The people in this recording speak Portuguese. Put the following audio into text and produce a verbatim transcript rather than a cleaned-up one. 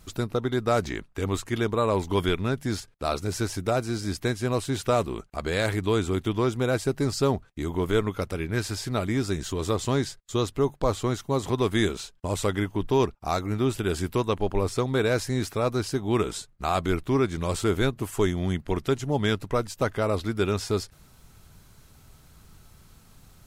sustentabilidade. Temos que lembrar aos governantes das necessidades existentes em nosso estado. A B R duzentos e oitenta e dois merece atenção e o governo catarinense sinaliza em suas ações suas preocupações com as rodovias. Nosso agricultor, agroindústrias e toda a população merecem estradas seguras. Na abertura de nosso evento foi um importante momento para destacar as lideranças